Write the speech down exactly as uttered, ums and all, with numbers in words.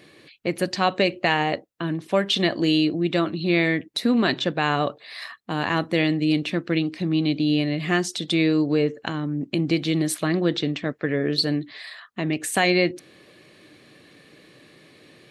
It's a topic that, unfortunately, we don't hear too much about uh, out there in the interpreting community, and it has to do with um, Indigenous language interpreters. And I'm excited